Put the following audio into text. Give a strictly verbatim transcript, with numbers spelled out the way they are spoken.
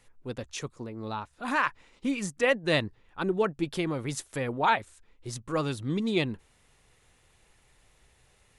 with a chuckling laugh. "Aha! He is dead then! And what became of his fair wife, his brother's minion?"